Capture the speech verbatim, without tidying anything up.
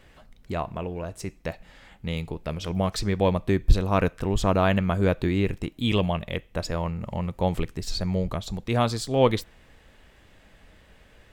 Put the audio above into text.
Ja mä luulen, että sitten niin kuin tämmöisellä maksimivoimatyyppisellä harjoittelulla saadaan enemmän hyötyä irti ilman, että se on, on konfliktissa sen muun kanssa. Mutta ihan siis loogista.